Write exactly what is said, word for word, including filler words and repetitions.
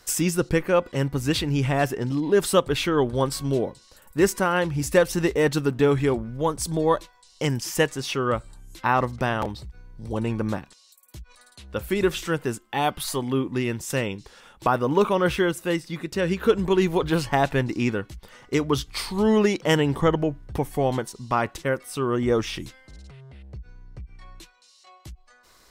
sees the pickup and position he has and lifts up Ashura once more. This time he steps to the edge of the dohyo once more and sets Ashura out of bounds, winning the match. The feat of strength is absolutely insane. By the look on Ashura's face, you could tell he couldn't believe what just happened either. It was truly an incredible performance by Tetsuro Yoshi.